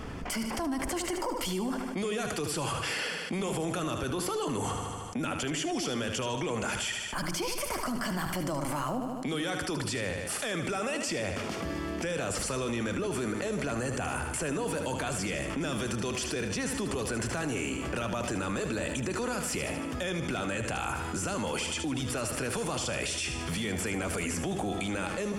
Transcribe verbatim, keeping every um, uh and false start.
Ty, Tomek, coś ty kupił? No jak to co? Nową kanapę do salonu. Na czymś muszę mecze oglądać. A gdzieś ty taką kanapę dorwał? No jak to gdzie? W M-Planecie! Teraz w salonie meblowym M-Planeta cenowe okazje, nawet do czterdzieści procent taniej. Rabaty na meble i dekoracje. M-Planeta. Zamość, ulica Strefowa sześć. Więcej na Facebooku i na m